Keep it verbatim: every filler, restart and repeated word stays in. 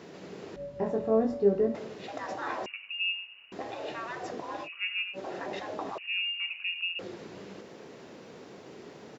As a foreign student, she does not the insurance only a fraction of